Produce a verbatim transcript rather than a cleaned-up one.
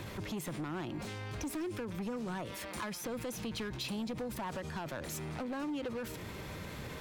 for peace of mind. Designed for real life, our sofas feature changeable fabric covers, allowing you to reflect